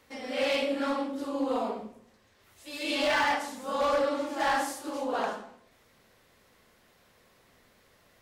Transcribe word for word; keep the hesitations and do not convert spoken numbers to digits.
regnum tuum, fiat voluntas tua,